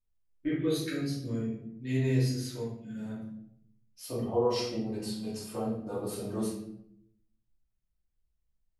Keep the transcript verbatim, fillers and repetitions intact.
Repo ist ganz neu. Nee, nee, es ist von, äh, So ein Horrorspiel mit, mit Freunden, aber so ein Lust.